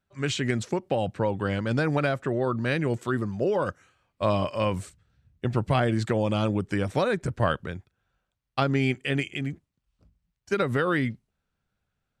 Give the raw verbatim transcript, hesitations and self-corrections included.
Michigan's football program, and then went after Warde Manuel for even more uh, of improprieties going on with the athletic department. I mean, and he, and he did a very